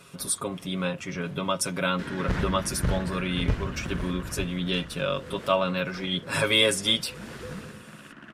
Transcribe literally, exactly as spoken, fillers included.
francúzskom týme, čiže domáca Grand Tour, domáci sponzori určite budú chcieť vidieť Total Energy hviezdiť.